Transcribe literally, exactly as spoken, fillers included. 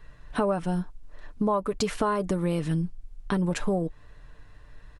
However, Margaret defied the raven and would hope